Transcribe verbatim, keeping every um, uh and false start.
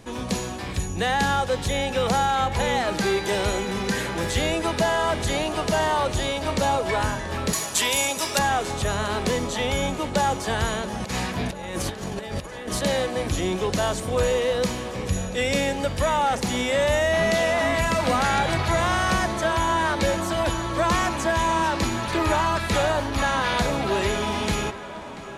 Now the jingle hop has begun. Well, jingle bell, jingle bell, jingle bell rock. Jingle bells chiming, jingle bell time. Dancing and prancing in Jingle Bell Square. In the frosty air, what a bright time, it's a bright time to rock the night away.